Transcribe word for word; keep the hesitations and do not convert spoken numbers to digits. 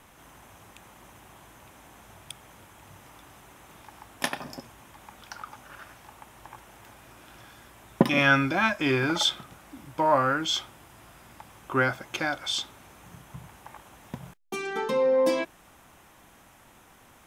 And that is Barr's Graphic Caddis.